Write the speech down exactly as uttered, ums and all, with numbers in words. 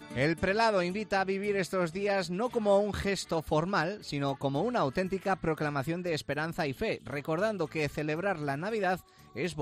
El prelado invita a vivir estos días no como un gesto formal, sino como una auténtica proclamación de esperanza y fe, recordando que celebrar la Navidad es